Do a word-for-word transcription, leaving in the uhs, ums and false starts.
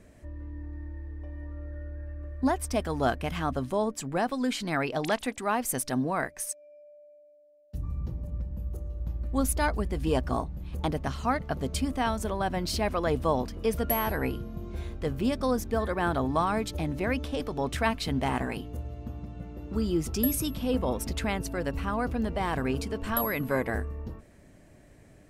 Let's take a look at how the Volt's revolutionary electric drive system works. We'll start with the vehicle, and at the heart of the two thousand eleven Chevrolet Volt is the battery. The vehicle is built around a large and very capable traction battery. We use D C cables to transfer the power from the battery to the power inverter.